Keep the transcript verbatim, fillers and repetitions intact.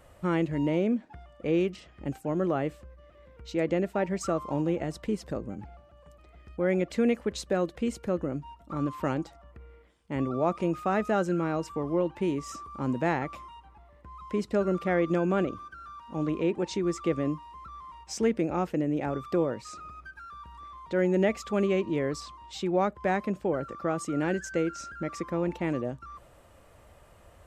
Behind her name, age, and former life, she identified herself only as Peace Pilgrim. Wearing a tunic which spelled Peace Pilgrim on the front and walking five thousand miles for world peace on the back, Peace Pilgrim carried no money, only ate what she was given, sleeping often in the out-of-doors. During the next twenty-eight years, she walked back and forth across the United States, Mexico, and Canada,